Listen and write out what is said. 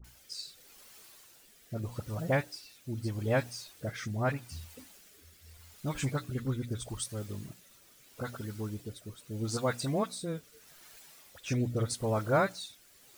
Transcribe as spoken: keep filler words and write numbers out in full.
одухотворять, удивлять, кошмарить. Ну, в общем, как в любой вид искусства, я думаю. Как в любой вид искусства. Вызывать эмоции, к чему-то располагать,